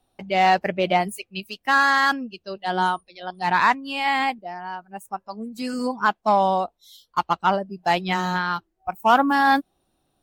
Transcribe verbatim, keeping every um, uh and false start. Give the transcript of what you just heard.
ada perbedaan signifikan gitu dalam penyelenggaraannya, dalam respon pengunjung, atau apakah lebih banyak performance